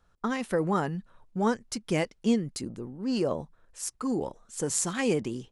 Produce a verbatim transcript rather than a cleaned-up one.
I, for one, want to get into the real school society.